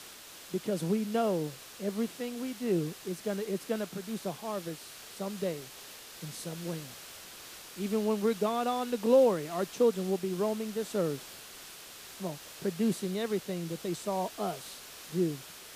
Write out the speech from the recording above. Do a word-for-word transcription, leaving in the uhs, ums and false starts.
because we know everything we do is gonna it's gonna produce a harvest someday in some way. Even when we're gone on to glory, our children will be roaming this earth, well, producing everything that they saw us do.